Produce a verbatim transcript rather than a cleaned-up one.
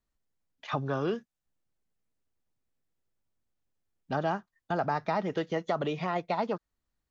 Hồng ngữ. Đó đó, nó là ba cái thì tôi sẽ cho bà đi hai cái cho